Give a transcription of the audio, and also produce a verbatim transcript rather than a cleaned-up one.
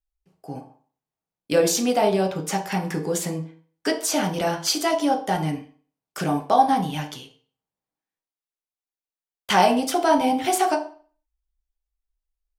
고. 열심히 달려 도착한 그곳은 끝이 아니라 시작이었다는 그런 뻔한 이야기. 다행히 초반엔 회사가